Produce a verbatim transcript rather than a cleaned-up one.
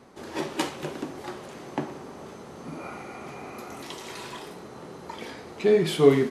Okay, so you